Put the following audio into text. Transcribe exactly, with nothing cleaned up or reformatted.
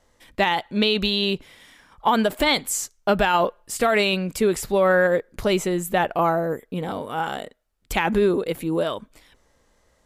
that may be on the fence about starting to explore places that are, you know, uh, taboo, if you will.